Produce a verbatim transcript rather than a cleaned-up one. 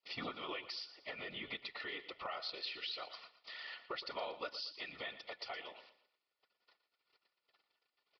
few of the links, and then you get to create the process yourself. First of all, let's invent a title.